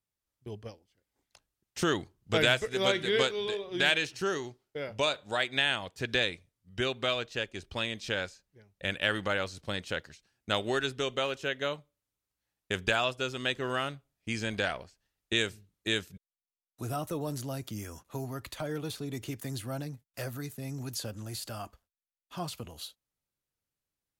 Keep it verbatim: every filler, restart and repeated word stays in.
Bill Belichick. True, but like, that's like, but, but little, that is true. Yeah. But right now, today, Bill Belichick is playing chess, yeah. and everybody else is playing checkers. Now, where does Bill Belichick go? If Dallas doesn't make a run, he's in Dallas. If if without the ones like you who work tirelessly to keep things running, everything would suddenly stop. Hospitals,